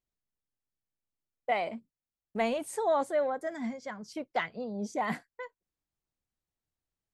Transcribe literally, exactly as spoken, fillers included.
对，没错，所以我真的很想去感应一下。